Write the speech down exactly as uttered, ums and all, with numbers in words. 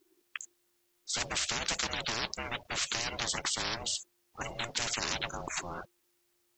So bestellte Kandidaten mit Bestehen des Examens einen in der Vereinigung vor.